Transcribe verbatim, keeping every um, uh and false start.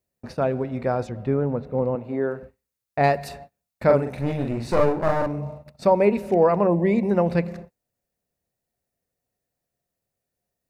I'm excited what you guys are doing, what's going on here at Covenant Community. So um, Psalm eighty-four, I'm going to read and then I'll take